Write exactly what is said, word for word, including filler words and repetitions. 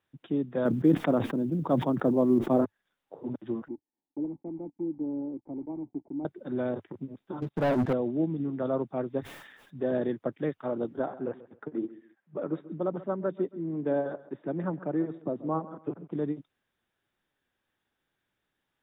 کې د بیل سره ستنېدونکو افغان کډوالو لپاره کورونه جوړ کړي. افغانستان دا چې د طالبانو حکومت له ترکمنستان سره د اوه میلیون ډالرو په ارزښت د ریل پټلۍ قراردادونه لاسلیک کړي. بله مسله هم دا چې د اسلامي همکاریو سازمان پلان کې لري